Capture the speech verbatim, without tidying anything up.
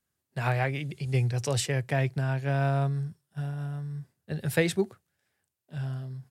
Nou ja, ik, ik denk dat als je kijkt naar um, um, een, een Facebook... Um,